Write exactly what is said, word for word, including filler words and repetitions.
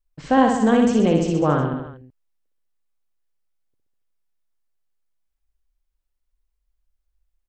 first nineteen eighty-one.